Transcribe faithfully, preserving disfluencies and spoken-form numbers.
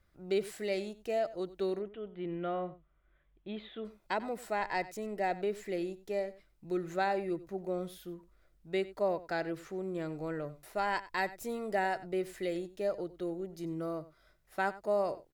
Befleyike autoroute du nord isu amufa atinga befleyike boulevard Yopougonzou beko Carrefour Niangolo fa atinga befleyike autoroute du nord fako